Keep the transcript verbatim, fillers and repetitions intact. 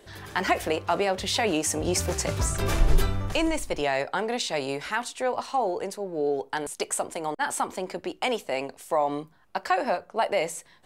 And hopefully I'll be able to show you some useful tips. In this video, I'm going to show you how to drill a hole into a wall and stick something on. That something could be anything from a coat hook like this